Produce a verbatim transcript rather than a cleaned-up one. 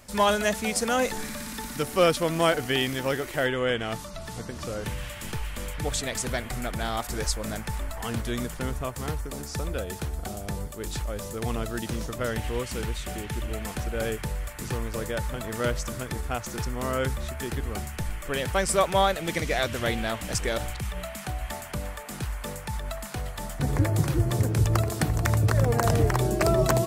Smiling there for you tonight? The first one might have been if I got carried away enough. I think so. What's your next event coming up now after this one then? I'm doing the Plymouth Half Marathon this Sunday, um, which is the one I've really been preparing for, so this should be a good warm-up today. As long as I get plenty of rest and plenty of pasta tomorrow, it should be a good one. Brilliant. Thanks a lot, Martin, and we're going to get out of the rain now. Let's go.